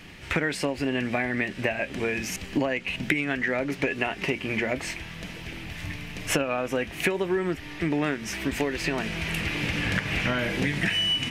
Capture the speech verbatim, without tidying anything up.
put ourselves in an environment that was like being on drugs but not taking drugs. So I was like, fill the room with balloons from floor to ceiling. Alright, we've got